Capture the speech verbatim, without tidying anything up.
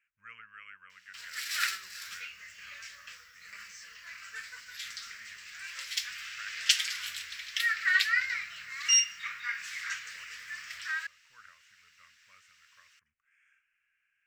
Really, really, really good guy. Courthouse, he lived on Pleasant across from